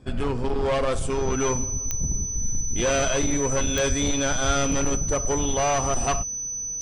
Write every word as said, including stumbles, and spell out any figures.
عبده ورسوله يا أيها الذين آمنوا اتقوا الله حق